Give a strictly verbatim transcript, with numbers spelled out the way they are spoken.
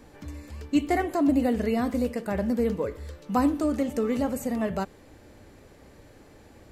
ഇത്തരം കമ്പനികൾ റിയാദിലേക്ക് കടന്നുവരുമ്പോൾ വൻതോതിൽ തൊഴിലവസരങ്ങൾ